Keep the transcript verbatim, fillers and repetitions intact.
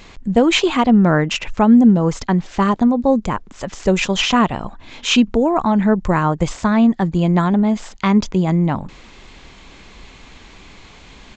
Though she had emerged from the most unfathomable depths of social shadow, she bore on her brow the sign of the anonymous and the unknown.